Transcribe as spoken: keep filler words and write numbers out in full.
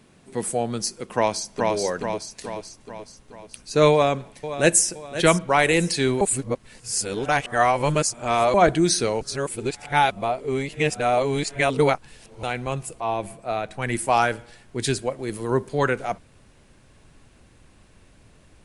performance across the cross, board. Cross, cross, cross, cross. So um, let's, let's jump right into. Uh, I do so for this nine months of uh, twenty-five, which is what we've reported up.